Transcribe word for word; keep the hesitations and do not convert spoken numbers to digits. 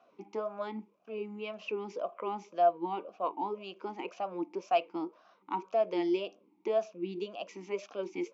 determine premiums rules across the board for all vehicles except motorcycle after the latest bidding exercise closes.